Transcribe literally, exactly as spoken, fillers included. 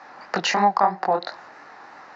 почему компот